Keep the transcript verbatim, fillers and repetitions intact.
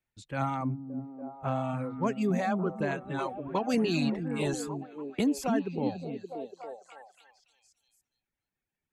Um, uh, what you have with that now, what we need is inside the bowl.